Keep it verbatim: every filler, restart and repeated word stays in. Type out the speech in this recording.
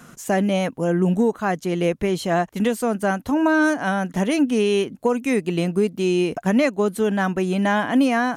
산에 룽구 카제레 페샤 딘더선잔 통마 다른기 고르규기 랭귀디 간에 고조 남바이나 아니야